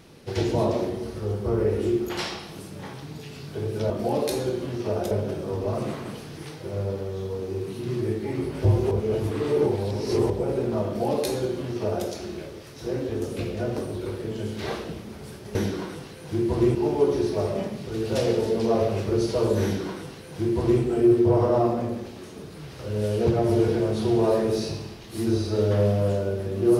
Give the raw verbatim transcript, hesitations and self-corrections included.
Слава перелік ремонти і правильний програм, які проведена модернізація центрів надання фактичних відповідного числа приїжджає повноважний представник відповідної програми, яка буде фінансуватись із